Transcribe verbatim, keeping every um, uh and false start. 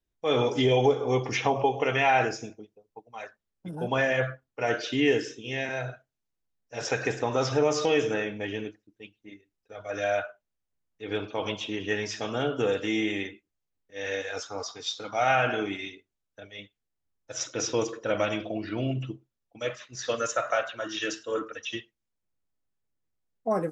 Pô, eu- E eu, vou eu vou puxar um pouco para minha área, assim, vou entender um pouco mais. E como Uhum. é para ti, assim, é essa questão das relações, né? Imagino que tu tem que trabalhar eventualmente gerenciando ali é, as relações de trabalho e também essas pessoas que trabalham em conjunto. Como é que funciona essa parte mais de gestor para ti? Olha,